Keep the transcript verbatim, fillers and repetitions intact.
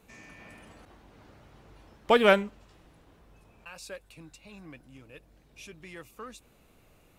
Pojď ven. Asset containment unit should be your first